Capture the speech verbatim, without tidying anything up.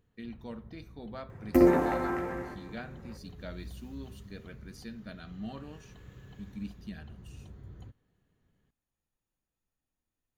El cortejo va precedido por gigantes y cabezudos que representan a moros y cristianos.